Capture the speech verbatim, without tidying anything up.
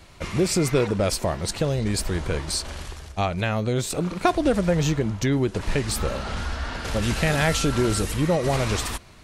This is the, the best farm, is killing these three pigs. Uh, now, there's a couple different things you can do with the pigs, though. What you can actually do is if you don't want to just